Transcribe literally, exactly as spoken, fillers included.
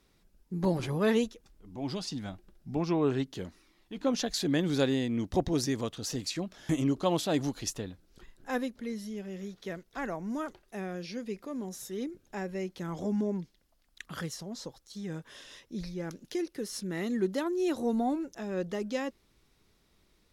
Bonjour Eric. Bonjour Sylvain. Bonjour Eric. Et comme chaque semaine, vous allez nous proposer votre sélection. Et nous commençons avec vous, Christelle. Avec plaisir, Eric. Alors moi, euh, je vais commencer avec un roman récent, sorti euh, il y a quelques semaines. Le dernier roman euh, d'Agathe